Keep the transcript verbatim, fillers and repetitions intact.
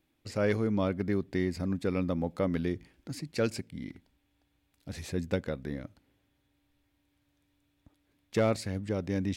ਦਰਸਾਏ ਹੋਏ ਮਾਰਗ ਦੇ ਉੱਤੇ ਸਾਨੂੰ ਚੱਲਣ ਦਾ ਮੌਕਾ ਮਿਲੇ ਤਾਂ ਅਸੀਂ ਚੱਲ ਸਕੀਏ। ਅਸੀਂ ਸਜਦਾ ਕਰਦੇ ਹਾਂ। ਚਾਰ ਸਾਹਿਬਜ਼ਾਦਿਆਂ ਦੀ